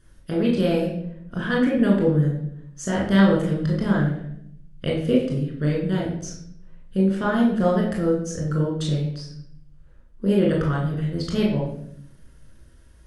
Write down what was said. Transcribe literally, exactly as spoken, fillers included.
Every day a hundred noblemen sat down with him to dine, and fifty brave knights, in fine velvet coats and gold chains, waited upon him at his table.